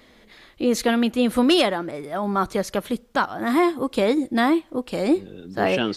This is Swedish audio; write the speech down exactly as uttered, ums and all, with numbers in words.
Ska de inte informera mig om att jag ska flytta? Nej, okej, okay, nej, okej. Okay. Det känns